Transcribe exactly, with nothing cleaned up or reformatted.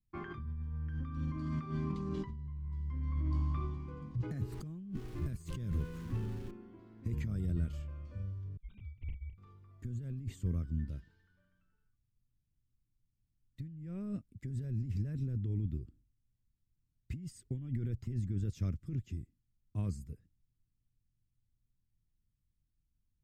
Efkan Əsgərov Hekayələr Gözəllik sorağında. Dünya gözəlliklərlə doludur. Pis ona görə tez gözə çarpır ki, azdır.